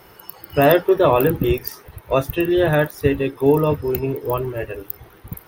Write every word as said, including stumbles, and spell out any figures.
Prior to the Olympics, Australia had set a goal of winning one medal.